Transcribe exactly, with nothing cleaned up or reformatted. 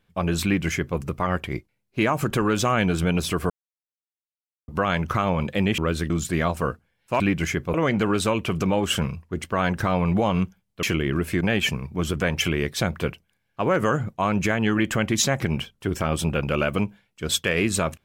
on his leadership of the party. He offered to resign as Minister for Brian Cowan initially refused the offer. Leadership following the result of the motion, which Brian Cowan won, the initially resignation was eventually accepted. However, on January twenty-second, two thousand eleven, just days after